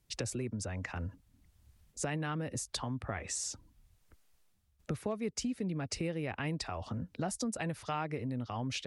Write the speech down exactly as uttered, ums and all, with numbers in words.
das Leben sein kann. Sein Name ist Tom Price. Bevor wir tief in die Materie eintauchen, lasst uns eine Frage in den Raum stellen.